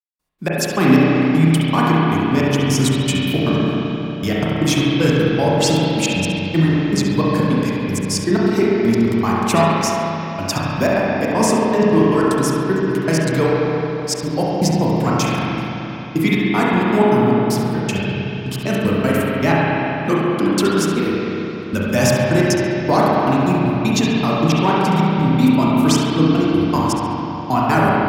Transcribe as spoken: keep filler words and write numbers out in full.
That's fine. Use Pocket Management Subscription form. The application will list all your subscriptions and reminds you what company payments so you're not hit with my charts. On top of that, it also ends to alert when subscription tries to go, so you always know the front track. If you decide to want to remove subscription, you cancel it right from the app. No good service needed. The best part is, Rocket Money even reaches out and tries to give you a refund for some of the money you lost. On average,